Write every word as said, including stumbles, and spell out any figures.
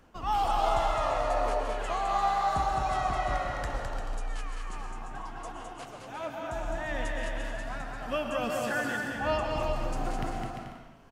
Lil bro's turning.